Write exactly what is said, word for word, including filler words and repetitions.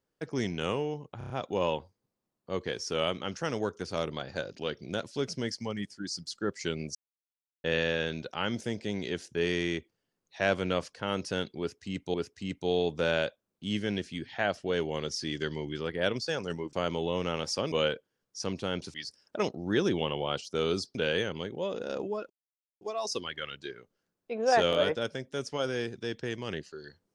Technically, no. Uh, well, okay, so I'm I'm trying to work this out in my head. Like, Netflix makes money through subscriptions, and I'm thinking if they have enough content with people with people that even if you halfway want to see their movies, like Adam Sandler movie, if I'm alone on a Sunday, but sometimes if he's, I don't really want to watch those today, I'm like, well, uh, what what else am I gonna do? Exactly. So I, I think that's why they they pay money for